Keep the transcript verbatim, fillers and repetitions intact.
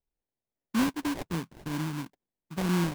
Maybe they spoke for a minute, then